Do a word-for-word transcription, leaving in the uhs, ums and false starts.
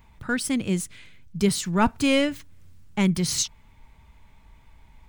person is disruptive and dis-